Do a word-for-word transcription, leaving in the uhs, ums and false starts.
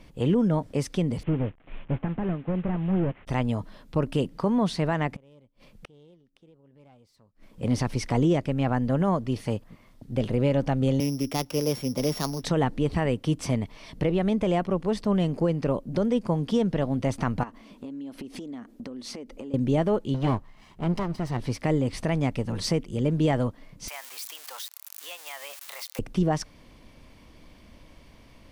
El uno es quien decide. Estampa lo encuentra muy extraño, porque ¿cómo se van a creer que él quiere volver a eso? En esa fiscalía que me abandonó, dice. Del Rivero también le indica que les interesa mucho la pieza de Kitchen. Previamente le ha propuesto un encuentro. ¿Dónde y con quién?, pregunta Estampa. En mi oficina, Dolcet, el enviado y yo. Entonces al fiscal le extraña que Dolcet y el enviado sean distintos y añade respectivas